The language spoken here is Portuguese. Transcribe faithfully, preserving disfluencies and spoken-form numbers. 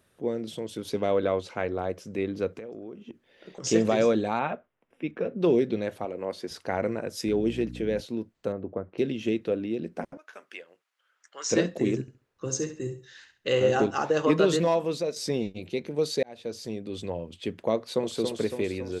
o Anderson, se você vai olhar os highlights deles até hoje, Com quem vai certeza. olhar fica doido, né? Fala, nossa, esse cara, na- se hoje ele tivesse lutando com aquele jeito ali, ele tava campeão. Com certeza, Tranquilo, com certeza. É, a, tranquilo. a E derrota dos dele novos, assim, o que que você acha assim dos novos? Tipo, quais que são os seus preferidos?